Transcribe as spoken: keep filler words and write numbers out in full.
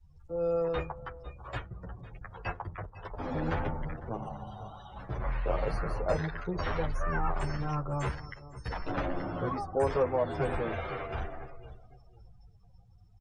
Äh. Da ist es eine Küche ganz nah am Lager. Ja, die spawnt immer am Tempel.